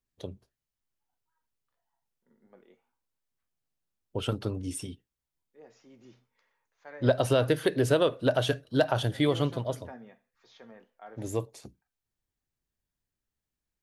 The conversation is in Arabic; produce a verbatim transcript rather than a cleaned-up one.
واشنطن. امال ايه؟ واشنطن دي سي. إيه يا سيدي؟ فرق لا اصل المسافة. هتفرق لسبب، لا عشان لا عشان عشان في في واشنطن واشنطن اصلا. تانية في الشمال، عارفها. بالظبط.